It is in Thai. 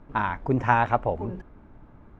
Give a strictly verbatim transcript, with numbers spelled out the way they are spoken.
อ่าคุณทาครับผม